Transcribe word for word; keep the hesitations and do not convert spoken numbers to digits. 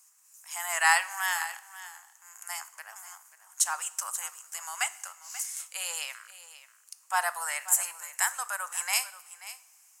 generar una, una, una, una, un chavito de, de momento eh, para poder seguir pintando, pero vine